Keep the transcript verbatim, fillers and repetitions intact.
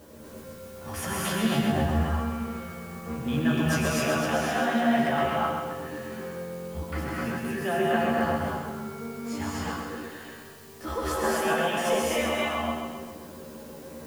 みんなと違うからじゃないか。僕の苦いだろうか。じゃあどうしたらいいか教えてよ。